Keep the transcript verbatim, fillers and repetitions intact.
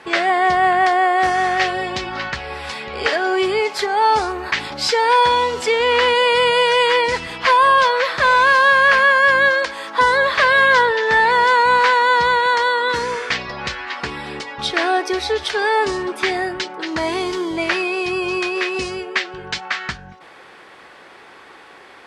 yeah, 有一种生机。这就是春天的美丽。